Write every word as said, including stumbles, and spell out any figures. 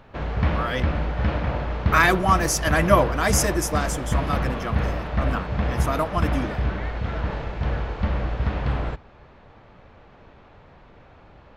All right. I want to, and I know, and I said this last week, so I'm not going to jump ahead. I'm not. And so I don't want to do that.